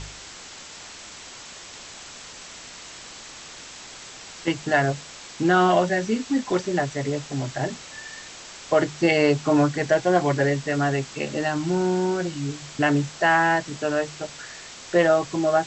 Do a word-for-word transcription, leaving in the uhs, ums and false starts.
Sí, claro. No, o sea, sí es muy cursi la serie como tal, porque como que trata de abordar el tema de que el amor y la amistad y todo esto, pero como va